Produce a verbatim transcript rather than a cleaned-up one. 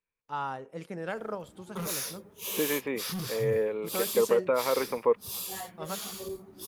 al el general Ross, tú sabes cuál es, ¿no? Sí, sí, sí, el que interpreta a Harrison Ford. Ajá.